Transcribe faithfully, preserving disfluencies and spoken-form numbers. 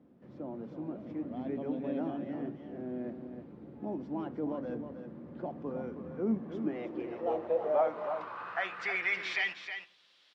So there's some shooting to be done with that, yeah. Uh, well, there's like a lot of copper hoops making. About eighteen inch cents.